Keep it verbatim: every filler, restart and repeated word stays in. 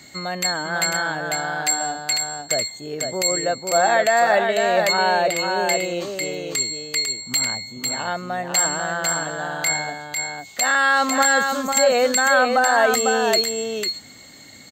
मनाला कसे बोल पडले हारीचे माझिया मनाला काम सुसेना बाई